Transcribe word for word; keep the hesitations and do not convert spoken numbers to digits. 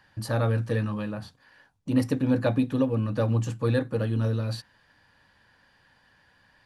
echar a ver telenovelas. Y en este primer capítulo, bueno, no te hago mucho spoiler, pero hay una de las